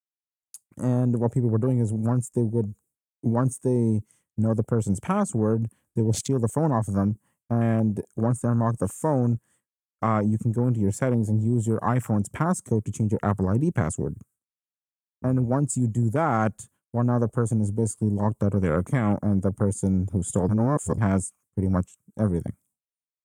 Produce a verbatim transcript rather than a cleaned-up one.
And what people were doing is once they would once they know the person's password, they will steal the phone off of them. And once they unlock the phone, uh, you can go into your settings and use your iPhone's passcode to change your Apple I D password. And once you do that, well, now the person is basically locked out of their account, and the person who stole the phone has pretty much everything.